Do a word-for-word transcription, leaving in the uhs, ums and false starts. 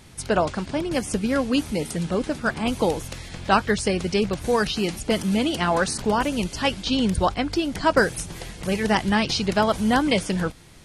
Hospital, complaining of severe weakness in both of her ankles. Doctors say the day before she had spent many hours squatting in tight jeans while emptying cupboards. Later that night, she developed numbness in her